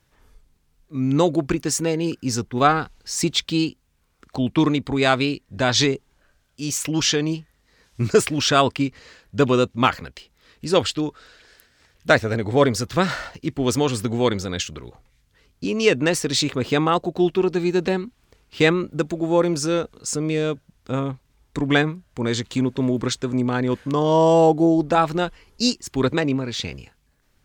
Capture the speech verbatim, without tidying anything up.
много притеснени и затова всички културни прояви, даже и слушани на слушалки, да бъдат махнати. Изобщо, дайте да не говорим за това и по възможност да говорим за нещо друго. И ние днес решихме хем малко култура да ви дадем, хем да поговорим за самия а, проблем, понеже киното му обръща внимание от много отдавна и според мен има решение.